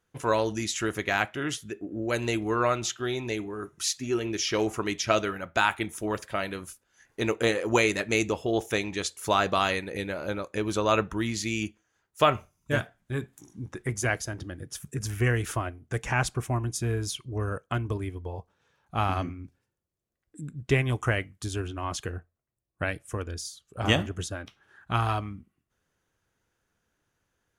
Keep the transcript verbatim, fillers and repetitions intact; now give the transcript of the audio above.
for all of these terrific actors. When they were on screen, they were stealing the show from each other in a back and forth kind of in a, a way that made the whole thing just fly by. And, and, and it was a lot of breezy fun. Yeah, it, the exact sentiment. It's it's very fun. The cast performances were unbelievable. Um, mm-hmm. Daniel Craig deserves an Oscar, right, for this, one hundred percent. Yeah. Um,